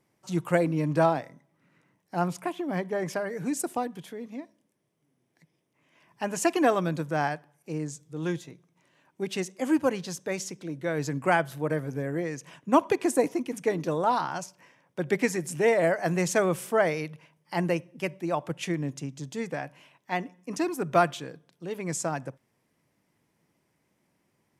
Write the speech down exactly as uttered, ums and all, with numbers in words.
Ukrainian dying. And I'm scratching my head going, sorry, who's the fight between here? And the second element of that is the looting, which is everybody just basically goes and grabs whatever there is, not because they think it's going to last, but because it's there and they're so afraid and they get the opportunity to do that. And in terms of the budget, leaving aside the